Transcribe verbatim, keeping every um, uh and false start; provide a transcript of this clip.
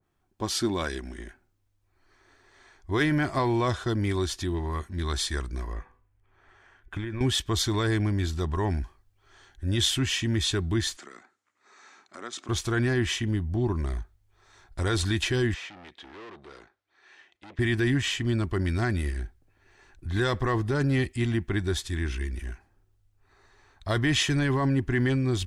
Посылаемые. Во имя Аллаха Милостивого, Милосердного. Клянусь посылаемыми с добром, несущимися быстро, распространяющими бурно, различающими твердо и передающими напоминания для оправдания или предостережения. Обещанное вам непременно